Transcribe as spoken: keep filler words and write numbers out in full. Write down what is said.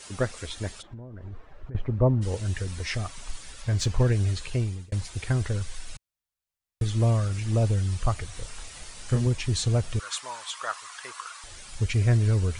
For breakfast next morning, Mister Bumble entered the shop, and supporting his cane against the counter, his large leathern pocketbook, from which he selected a small scrap of paper, which he handed over to